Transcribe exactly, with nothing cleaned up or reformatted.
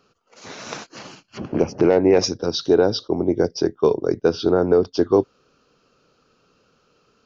Gaztelaniaz eta euskaraz komunikatzeko gaitasuna neurtzeko proba.